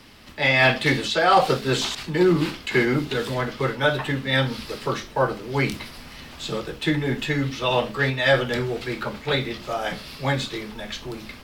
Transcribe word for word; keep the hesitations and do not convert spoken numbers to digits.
And to the south of this new tube, they're going to put another tube in the first part of the week. So the two new tubes on Green Avenue will be completed by Wednesday of next week.